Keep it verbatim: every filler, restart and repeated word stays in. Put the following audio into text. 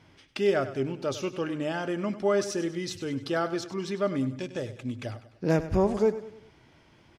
che ha tenuto a sottolineare non può essere visto in chiave esclusivamente tecnica. La pauvreté